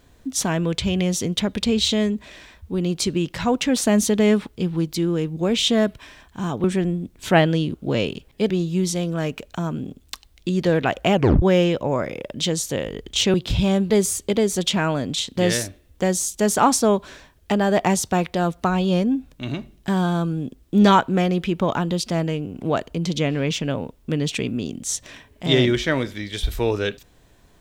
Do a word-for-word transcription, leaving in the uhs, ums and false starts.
simultaneous interpretation. We need to be culture sensitive if we do a worship uh, friendly way. It'd be using like um, either like adult way or just a chill. We can. This it is a challenge. There's yeah. there's there's also another aspect of buy-in. Mm-hmm. Um, not many people understanding what intergenerational ministry means. And yeah, you were sharing with me just before that